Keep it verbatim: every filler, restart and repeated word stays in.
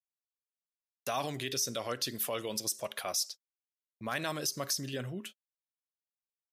Darum geht es in der heutigen Folge unseres Podcasts. Mein Name ist Maximilian Huth.